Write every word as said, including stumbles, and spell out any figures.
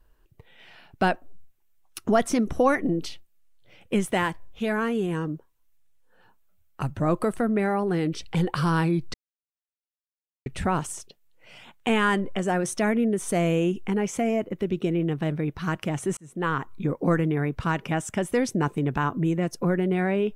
But what's important is that here I am, a broker for Merrill Lynch, and I trust. And as I was starting to say, and I say it at the beginning of every podcast, this is not your ordinary podcast because there's nothing about me that's ordinary.